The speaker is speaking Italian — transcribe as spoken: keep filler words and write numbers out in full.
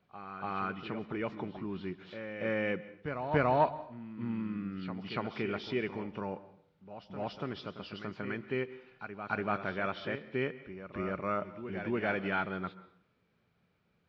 a diciamo playoff conclusi, eh, però, però mh, diciamo, diciamo che la serie contro Boston, Boston è stata sostanzialmente arrivata, arrivata a gara sette per, per le due gare di Harden